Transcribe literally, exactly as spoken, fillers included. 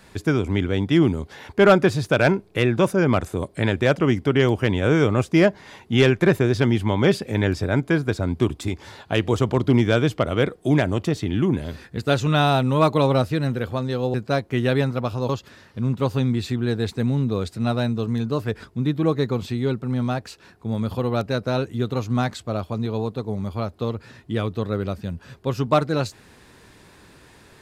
este dos mil veintiuno. Pero antes estarán el doce de marzo en el Teatro Victoria Eugenia de Donostia y el trece de ese mismo mes en el Serantes de Santurchi. Hay pues oportunidades para ver Una noche sin luna. Esta es una nueva colaboración entre Juan Diego Boteta, que ya habían trabajado en Un trozo invisible de este mundo, estrenada en dos mil doce, un título que consiguió el premio Max como mejor obra teatral y otros Max para Juan Diego Boteta como mejor actor y autor revelación. Por su parte, las